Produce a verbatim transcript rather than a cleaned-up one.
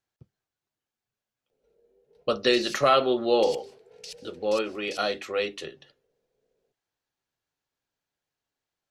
"But there's a tribal war," the boy reiterated.